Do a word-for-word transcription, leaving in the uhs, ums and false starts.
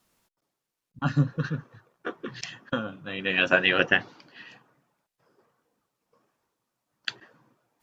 नहीं नहीं, ऐसा नहीं होता है।